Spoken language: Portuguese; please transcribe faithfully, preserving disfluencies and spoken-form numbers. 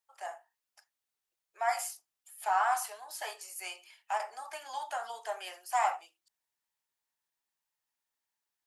mais fácil, eu não sei dizer. Ah, não tem luta, luta mesmo, sabe?